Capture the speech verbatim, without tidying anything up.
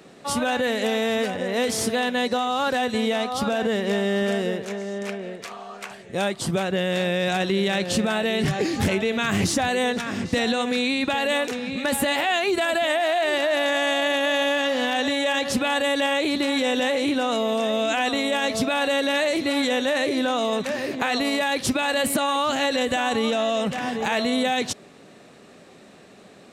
اکبر عشق نگار علی اکبر اکبر علی اکبر خیلی محشر دلو میبره مثل حیدره علی اکبر لیلی لیلا علی اکبر لیلی لیلا علی اکبر ساحل دریا علی اکبر